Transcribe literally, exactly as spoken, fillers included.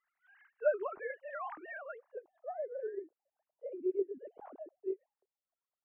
I wonder if they're on there like subscribers. Maybe this is a count of six.